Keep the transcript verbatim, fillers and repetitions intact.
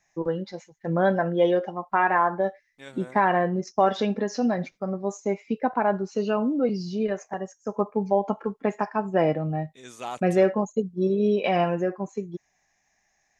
doente essa semana, e aí eu estava parada. E, Aham. cara, no esporte é impressionante. Quando você fica parado, seja um, dois dias, parece que seu corpo volta para o pra estaca zero, né. Mas aí Exato. eu consegui é, mas aí eu consegui